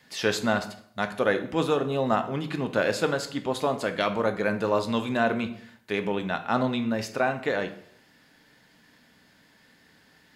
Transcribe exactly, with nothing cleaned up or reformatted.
šestnásť, na ktorej upozornil na uniknuté es em esky poslanca Gábora Grendela s novinármi. Tie boli na anonymnej stránke aj